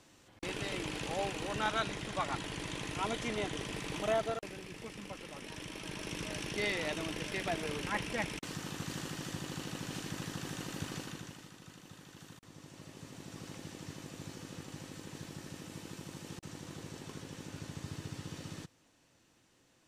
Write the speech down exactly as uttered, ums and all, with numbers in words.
ওনারা লিচু বাগান আমি চিনি আমরা পশ্চিম পাশে বাগান কে এর মধ্যে কে পাইবে আচ্ছা